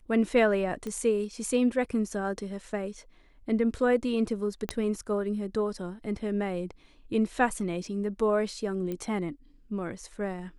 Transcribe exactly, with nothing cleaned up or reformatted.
When fairly out to sea, she seemed reconciled to her fate, and employed the intervals between scolding her daughter and her maid in fascinating the boorish young lieutenant, Maurice Frere.